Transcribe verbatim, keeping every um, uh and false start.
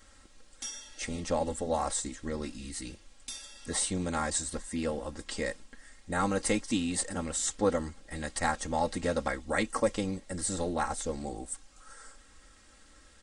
Change all the velocities, really easy. This humanizes the feel of the kit. Now I'm going to take these and I'm going to split them and attach them all together by right-clicking, and this is a lasso move.